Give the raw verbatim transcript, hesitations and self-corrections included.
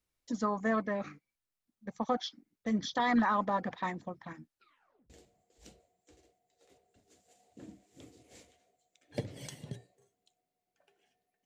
שזה עובר דרך לפחות בין שתיים לארבע אגפיים כל פעם.